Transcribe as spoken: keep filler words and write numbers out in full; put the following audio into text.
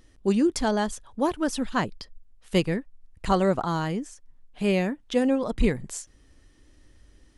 Will you tell us what was her height, figure, color of eyes, hair, general appearance?